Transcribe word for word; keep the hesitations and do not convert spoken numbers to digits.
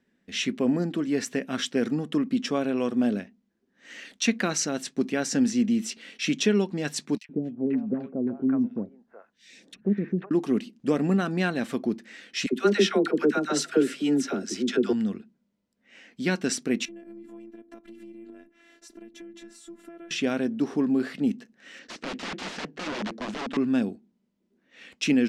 și pământul este așternutul picioarelor mele. Ce casă ați putea să-mi zidiți și ce loc mi-ați putea voi da ca locuință? Toate aceste lucruri, doar mâna mea le-a făcut și toate și-au căpătat astfel ființa, zice Domnul. Iată spre cine îmi voi îndrepta privirile, spre cel ce suferă și are duhul mâhnit, spre cel ce se teme de cuvântul meu. Cine